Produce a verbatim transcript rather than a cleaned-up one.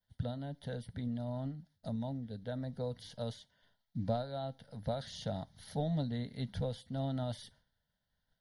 planet has been known among the demigods as Bharat Varsha. Formerly it was known as